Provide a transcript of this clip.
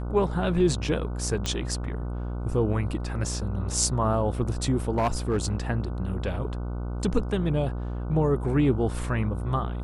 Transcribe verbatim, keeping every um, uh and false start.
will have his joke," said Shakespeare, with a wink at Tennyson and a smile for the two philosophers intended, no doubt, to put them in a more agreeable frame of mind.